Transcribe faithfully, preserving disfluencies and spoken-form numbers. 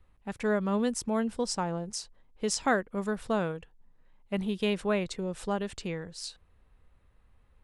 After a moment's mournful silence, his heart overflowed, and he gave way to a flood of tears.